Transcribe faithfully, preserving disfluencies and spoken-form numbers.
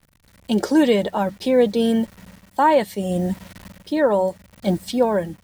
Included are pyridine, thiophene, pyrrole, and furan.